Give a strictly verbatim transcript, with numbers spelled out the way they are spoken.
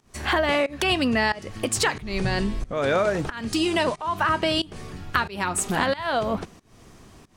Hello, gaming nerd. It's Jack Newman. Oi, oi. And do you know of Abby? Abby Houseman. Hello.